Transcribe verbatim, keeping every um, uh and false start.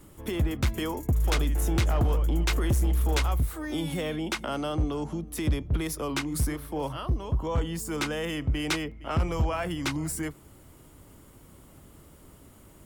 Pay the bill for the team I was impressing for. I'm free in heaven, and I know who take the place of Lucifer. I don't know. God used to let him be in it. I don't know why he Lucifer.